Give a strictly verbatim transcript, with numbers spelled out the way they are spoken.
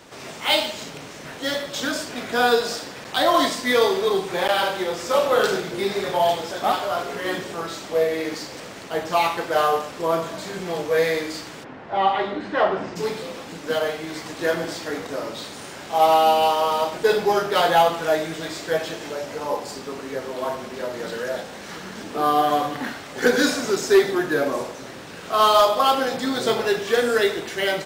I, just because I always feel a little bad, you know, somewhere in the beginning of all this, I talk about transverse waves, I talk about longitudinal waves. Uh, I used to have a slinky that I used to demonstrate those. Uh, but then word got out that I usually stretch it and let go, so nobody ever wanted to be on the other end. Um, this is a safer demo. Uh, what I'm going to do is I'm going to generate a trans